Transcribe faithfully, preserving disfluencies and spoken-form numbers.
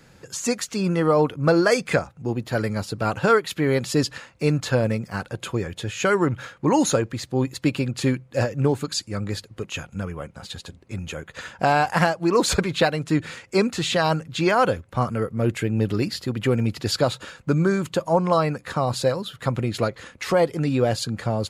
sixteen-year-old Malika will be telling us about her experiences interning at a Toyota showroom. We'll also be sp- speaking to uh, Norfolk's youngest butcher. No, we won't. That's just an in-joke. Uh, uh, we'll also be chatting to Imtishan Giado, partner at Motoring Middle East. He'll be joining me to discuss the move to online car sales with companies like Tread in the U S and Cars